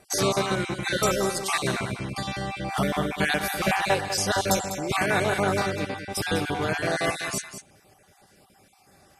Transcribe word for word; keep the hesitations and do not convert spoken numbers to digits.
on the flags of mountain west.